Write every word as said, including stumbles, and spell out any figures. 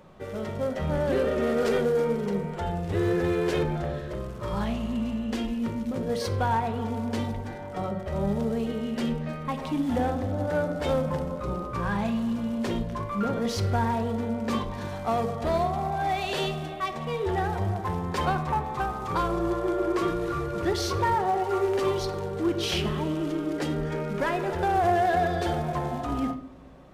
I must find a boy I can love. I must find a boy I can love. On the stars would shine bright above.